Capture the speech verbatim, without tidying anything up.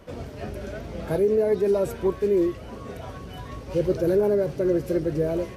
కరీంనగర్ జిల్లా స్ఫూర్తిని రేపు తెలంగాణ వ్యాప్తంగా విస్తరింపజేయాలి.